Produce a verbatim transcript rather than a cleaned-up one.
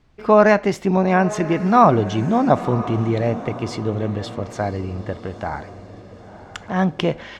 Ricorre a testimonianze di etnologi, non a fonti indirette che si dovrebbe sforzare di interpretare. Anche